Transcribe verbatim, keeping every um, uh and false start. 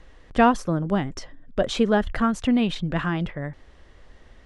Jocelyn went, but she left consternation behind her.